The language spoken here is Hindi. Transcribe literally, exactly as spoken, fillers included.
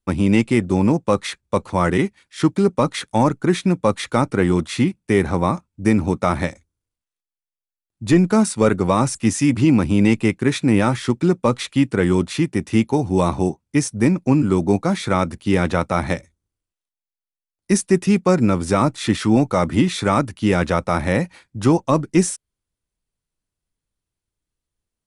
महीने के दोनों पक्ष पखवाड़े शुक्ल पक्ष और कृष्ण पक्ष का त्रयोदशी तेरहवां दिन होता है। जिनका स्वर्गवास किसी भी महीने के कृष्ण या शुक्ल पक्ष की त्रयोदशी तिथि को हुआ हो, इस दिन उन लोगों का श्राद्ध किया जाता है। इस तिथि पर नवजात शिशुओं का भी श्राद्ध किया जाता है, जो अब इस